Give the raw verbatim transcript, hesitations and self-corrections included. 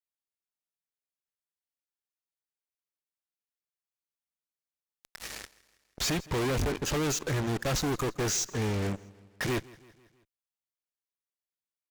Sí, podría ser. Solo es, en el caso yo creo que es eh, Creed.